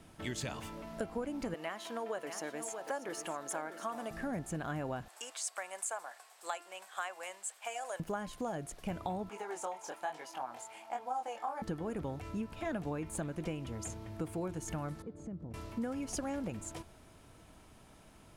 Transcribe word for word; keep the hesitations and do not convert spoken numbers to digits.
yourself. According to the National Weather National Service, Weather thunderstorms Service. are a common occurrence in Iowa each spring and summer. Lightning, high winds, hail, and flash floods can all be the results of thunderstorms. And while they aren't avoidable, you can avoid some of the dangers. Before the storm, it's simple. Know your surroundings.